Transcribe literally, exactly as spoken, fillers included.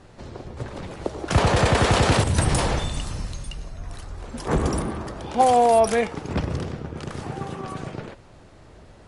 Joder.